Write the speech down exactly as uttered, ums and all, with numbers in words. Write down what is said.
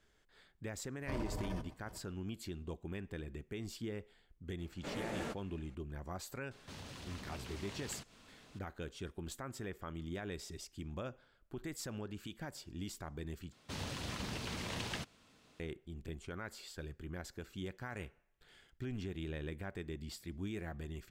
De asemenea, este indicat să numiți în documentele de pensie beneficiarii fondului dumneavoastră în caz de deces. Dacă circumstanțele familiale se schimbă, puteți să modificați lista beneficiarilor intenționați să le primească fiecare. Plângerile legate de distribuirea beneficiilor